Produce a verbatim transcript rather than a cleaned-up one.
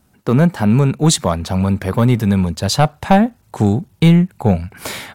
또는 단문 오십 원, 장문 백 원이 드는 문자 샵 팔구일공